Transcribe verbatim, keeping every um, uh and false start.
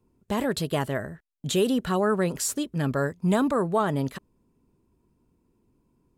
better together. J D Power ranks Sleep Number number one in